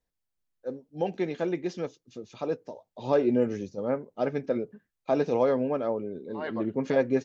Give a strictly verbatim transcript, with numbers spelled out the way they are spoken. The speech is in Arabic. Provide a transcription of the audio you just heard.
ممكن يخلي الجسم في في حاله هاي انرجي، تمام؟ عارف انت ال- حاله الهاي عموما، او ال- ال- اللي هايبر. بيكون فيها الجسم